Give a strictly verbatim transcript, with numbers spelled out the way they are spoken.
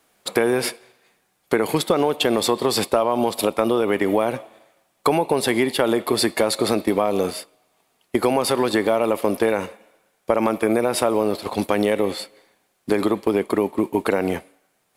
ustedes, pero justo anoche nosotros estábamos tratando de averiguar cómo conseguir chalecos y cascos antibalas y cómo hacerlos llegar a la frontera para mantener a salvo a nuestros compañeros del grupo de Kruk, Ucrania.